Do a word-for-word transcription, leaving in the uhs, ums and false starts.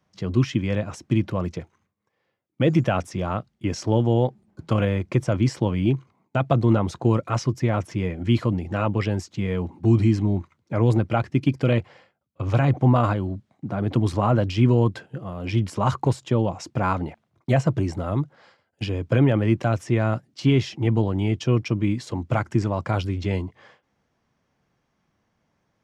o duši, viere a spiritualite. Meditácia je slovo, ktoré keď sa vysloví, napadnú nám skôr asociácie východných náboženstiev, buddhizmu a rôzne praktiky, ktoré vraj pomáhajú, dajme tomu, zvládať život, žiť s ľahkosťou a správne. Ja sa priznám, že pre mňa meditácia tiež nebolo niečo, čo by som praktizoval každý deň.